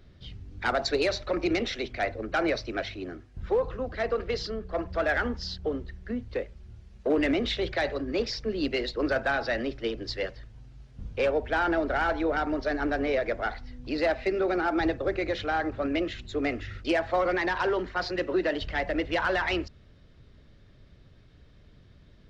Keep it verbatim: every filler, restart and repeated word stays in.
Aber zuerst kommt die Menschlichkeit und dann erst die Maschinen. Vor Klugheit und Wissen kommt Toleranz und Güte. Ohne Menschlichkeit und Nächstenliebe ist unser Dasein nicht lebenswert. Aeroplane und Radio haben uns einander näher gebracht. Diese Erfindungen haben eine Brücke geschlagen von Mensch zu Mensch. Sie erfordern eine allumfassende Brüderlichkeit, damit wir alle eins sind.